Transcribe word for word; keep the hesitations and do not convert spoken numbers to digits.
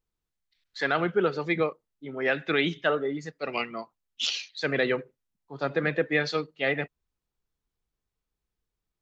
Suena muy filosófico y muy altruista lo que dices, pero man, no. O sea, mira, yo constantemente pienso que hay